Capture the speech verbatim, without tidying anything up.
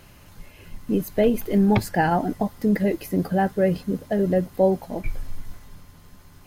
He is based in Moscow and often coaches in collaboration with Oleg Volkov.